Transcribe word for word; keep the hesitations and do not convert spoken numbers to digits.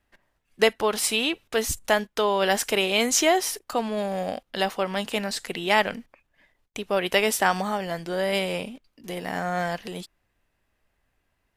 De por sí, pues tanto las creencias como la forma en que nos criaron. Tipo ahorita que estábamos hablando de, de la religión.